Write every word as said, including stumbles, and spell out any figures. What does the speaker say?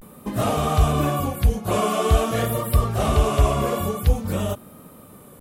Amefufuka, amefufuka.